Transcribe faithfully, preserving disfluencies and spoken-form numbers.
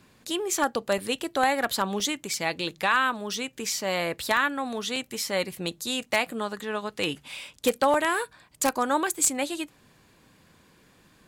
Κίνησα το παιδί και το έγραψα, μου ζήτησε αγγλικά, μου ζήτησε πιάνο, μου ζήτησε ρυθμική, τέκνο, δεν ξέρω εγώ τι. Και τώρα τσακωνόμαστε συνέχεια γιατί